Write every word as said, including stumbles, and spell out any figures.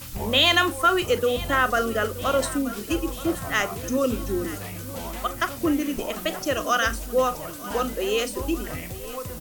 nenam fawi e dow tabal ngal oro suudu didi fuftaadi joni joni o takkondiri e feccere oras goto gonɗo yeeso ɗiɗi